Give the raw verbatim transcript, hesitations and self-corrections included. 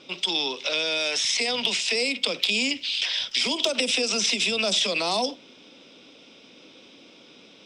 Uh, sendo feito aqui, junto à Defesa Civil Nacional,